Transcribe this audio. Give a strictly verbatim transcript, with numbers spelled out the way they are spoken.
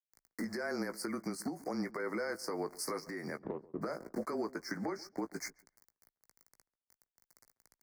идеальный абсолютный слух, он не появляется вот с рождения просто, да? У кого-то чуть больше, у кого-то чуть